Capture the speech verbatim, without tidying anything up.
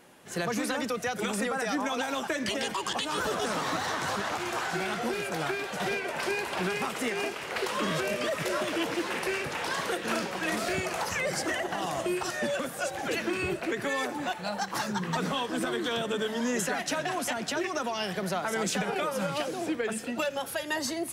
C'est la Moi, je vous invite au théâtre. Non, c'est pas la pub, on est à l'antenne, Pierre. On va la prendre, celle-là. On va partir, hein. Mais comment? Ah non, en plus avec le rire de Dominique. C'est un cadeau, c'est un cadeau d'avoir un rire comme ça. Ah mais moi je suis d'accord. C'est magnifique. Ouais, mais enfin, imagine.